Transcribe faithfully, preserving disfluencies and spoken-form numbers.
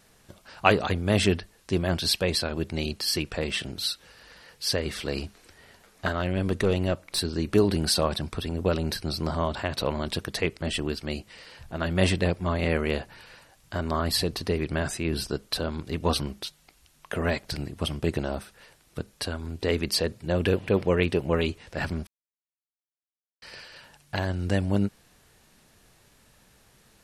I, I measured the amount of space I would need to see patients safely. And I remember going up to the building site and putting the Wellingtons and the hard hat on, and I took a tape measure with me, and I measured out my area, and I said to David Matthews that um, it wasn't correct and it wasn't big enough. But um, David said, no, don't don't worry, don't worry, they haven't. And then when